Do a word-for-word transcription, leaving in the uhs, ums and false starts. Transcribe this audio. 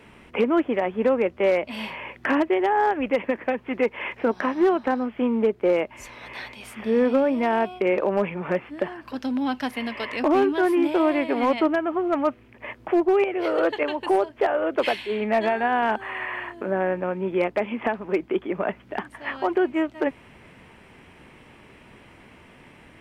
手のひら広げて、えー、風だみたいな感じでその風を楽しんでて、そうなんですね、すごいなって思いました、うん、子供は風のことよく言いますね。本当にそうです。もう大人の方がもう凍えるってもう凍っちゃうとかって言いながらあの賑やかに散歩行ってきました。本当じゅっぷん